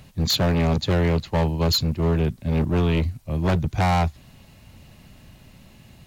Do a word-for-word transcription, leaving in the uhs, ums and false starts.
And starting in Ontario, twelve of us endured it, and it really uh, led the path